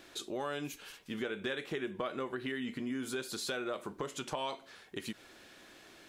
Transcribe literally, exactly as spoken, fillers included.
It's orange. You've got a dedicated button over here. You can use this to set it up for push to talk. If you